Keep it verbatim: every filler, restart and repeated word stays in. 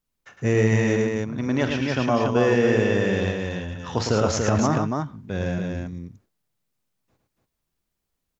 אני מניח שיש שם הרבה חוסר הסכמה